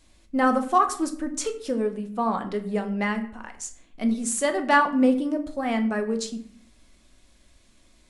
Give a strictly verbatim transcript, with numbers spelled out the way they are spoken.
Now the fox was particularly fond of young magpies, and he set about making a plan by which he